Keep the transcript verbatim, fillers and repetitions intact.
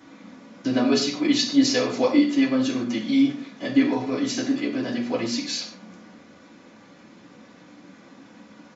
The number sequence is T seven four eight three one zero T E and date of birth is thirteenth April nineteen forty-six.